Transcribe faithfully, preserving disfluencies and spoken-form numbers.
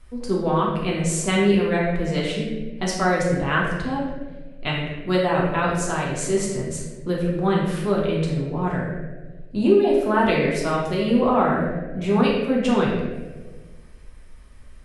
To walk in a semi-erect position as far as the bathtub, and without outside assistance, lift one foot into the water. You may flatter yourself that you are, joint for joint,